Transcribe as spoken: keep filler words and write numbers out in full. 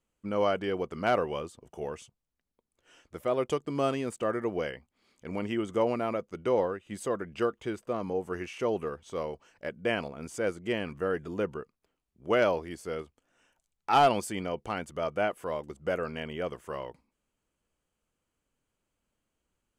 No idea what the matter was, of course. The feller took the money and started away, and when he was going out at the door, he sort of jerked his thumb over his shoulder, so, at Dan'l, and says again, very deliberate, "Well," he says, "I don't see no pints about that frog that's better than any other frog."